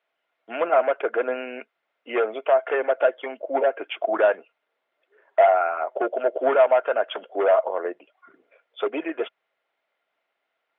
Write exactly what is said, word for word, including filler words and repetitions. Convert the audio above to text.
muna mata ganin yanzu ta kai matakin kura ta ci kura ne, uh, ko kuma kura ma tana cin kura already. Sabili da